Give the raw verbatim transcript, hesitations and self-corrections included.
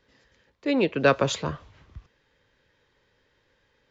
Ты не туда пошла.